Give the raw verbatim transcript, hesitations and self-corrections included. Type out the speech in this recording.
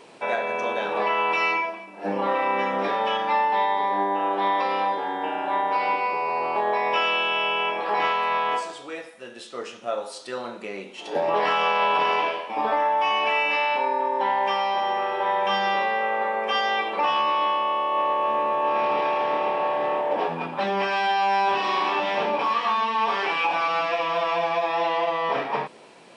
Got control down low. This is with the distortion pedal still engaged.